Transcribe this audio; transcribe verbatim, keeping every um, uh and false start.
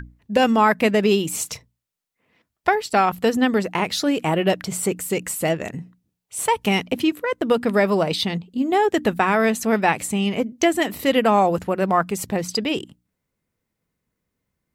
The mark of the beast. First off, those numbers actually added up to six six seven. Second, if you've read the book of Revelation, you know that the virus or vaccine, it doesn't fit at all with what a mark is supposed to be.